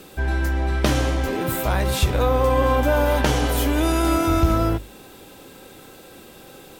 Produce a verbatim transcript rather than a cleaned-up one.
If I show the